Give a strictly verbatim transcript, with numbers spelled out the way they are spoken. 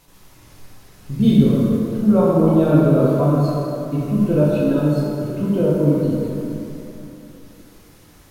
Vivre tout l'art monial de la France et toute la finance et toute la politique.